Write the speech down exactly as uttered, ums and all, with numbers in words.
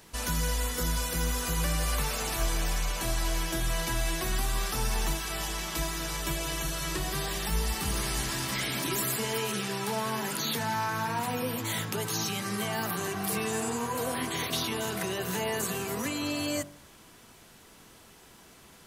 Sugar, there's a reason.